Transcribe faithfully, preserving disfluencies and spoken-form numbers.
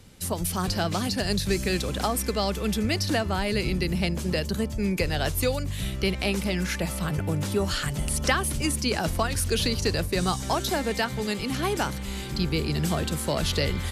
Vom Vater weiterentwickelt und ausgebaut und mittlerweile in den Händen der dritten Generation, den Enkeln Stefan und Johannes. Das ist die Erfolgsgeschichte der Firma Otter Bedachungen in Haibach, die wir Ihnen heute vorstellen.